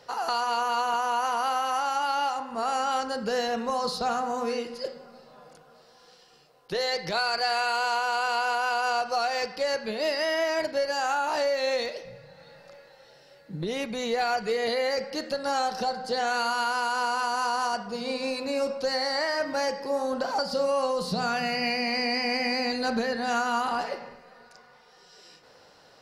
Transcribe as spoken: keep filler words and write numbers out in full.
आमन दे मौसम विच ते घर बह के भेड़ बिराए बीबिया दे कितना खर्चा दीन उते मैं कूड़ा सो साए न भेराए